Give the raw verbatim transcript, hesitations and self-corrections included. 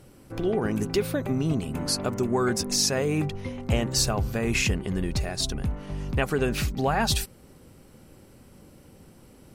Exploring the different meanings of the words saved and salvation in the New Testament. Now, for the last